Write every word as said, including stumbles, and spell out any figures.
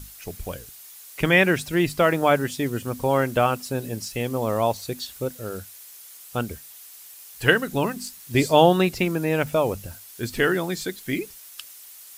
actual players. Commanders' three starting wide receivers, McLaurin, Dotson, and Samuel, are all six foot or under. Terry McLaurin's the only team in the N F L with that. Is Terry only six feet?